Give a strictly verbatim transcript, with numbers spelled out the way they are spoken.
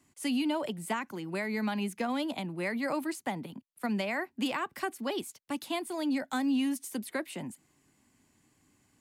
so you know exactly where your money's going and where you're overspending. From there, the app cuts waste by canceling your unused subscriptions